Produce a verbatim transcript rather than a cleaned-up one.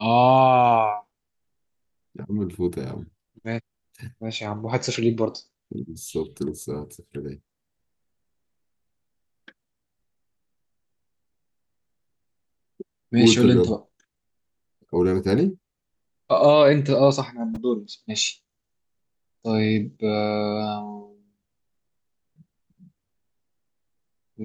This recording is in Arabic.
اه. يا عم الفوطة يا عم. ماشي. ماشي يا عم، واحد صفر ليك برضه. بالظبط، لسه واحد صفر ليه. ماشي، قول قول انت يلا. بقى. أقول أنا تاني. اه اه انت اه صح، انا دوري. ماشي. طيب آه